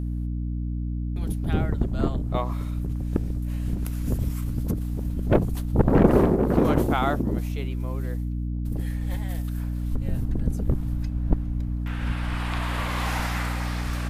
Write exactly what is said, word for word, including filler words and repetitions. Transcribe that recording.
Too much power to the belt. Oh. Too much power from a shitty motor. Yeah, that's